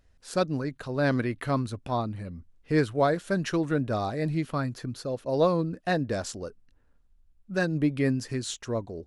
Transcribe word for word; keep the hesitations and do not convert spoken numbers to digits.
Suddenly, calamity comes upon him. His wife and children die, and he finds himself alone and desolate. Then begins his struggle.